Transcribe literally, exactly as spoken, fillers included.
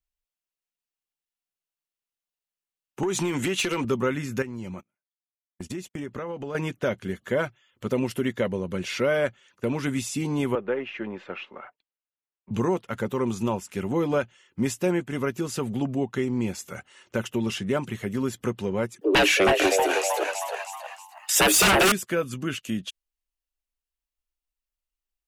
Поздним вечером добрались до Немана. Здесь переправа была не так легка, потому что река была большая, к тому же весенняя вода еще не сошла. Брод, о котором знал Скирвойло, местами превратился в глубокое место, так что лошадям приходилось проплывать большое пространство. Совсем близко от Збышки